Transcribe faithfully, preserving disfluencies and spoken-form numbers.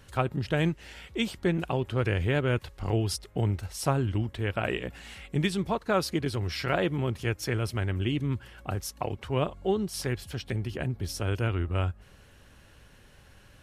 Kalpenstein. Ich bin Autor der Herbert, Prost und Salute-Reihe. In diesem Podcast geht es um Schreiben und ich erzähle aus meinem Leben als Autor und selbstverständlich ein bisschen darüber,